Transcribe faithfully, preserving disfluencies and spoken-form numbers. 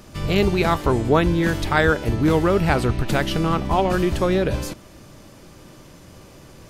And we offer one year tire and wheel road hazard protection on all our new Toyotas.